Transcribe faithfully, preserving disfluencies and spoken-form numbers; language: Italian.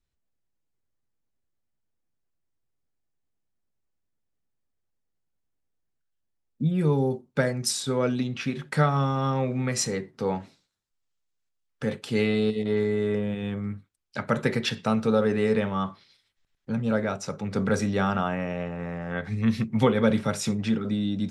Io penso all'incirca un mesetto, perché mh, a parte che c'è tanto da vedere, ma la mia ragazza appunto è brasiliana e voleva rifarsi un giro di, di